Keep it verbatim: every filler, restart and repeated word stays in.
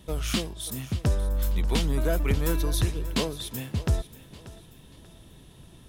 Пошел с ним, не помню, как приметил себе во сне.